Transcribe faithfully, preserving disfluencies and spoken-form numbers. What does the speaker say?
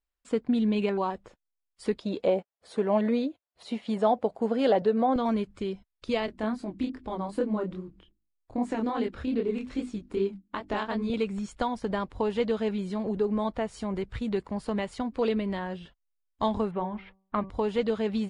sept mille mégawatts, ce qui est, selon lui, suffisant pour couvrir la demande en été, qui a atteint son pic pendant ce mois d'août. Concernant les prix de l'électricité, Attar a nié l'existence d'un projet de révision ou d'augmentation des prix de consommation pour les ménages. En revanche, un projet de révision